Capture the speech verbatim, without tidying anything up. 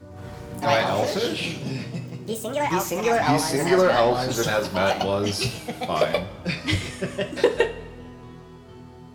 Am I elfish? Be singular elf. Be singular elf. Be singular elf, and as Matt was, fine.